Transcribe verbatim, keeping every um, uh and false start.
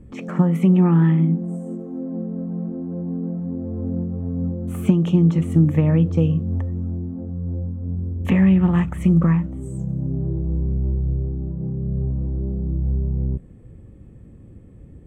to closing your eyes. Sink into some very deep, very relaxing breaths.